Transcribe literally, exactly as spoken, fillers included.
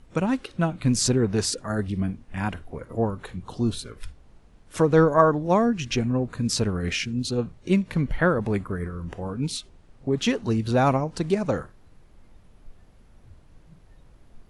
But I cannot consider this argument adequate or conclusive, for there are large general considerations of incomparably greater importance, which it leaves out altogether.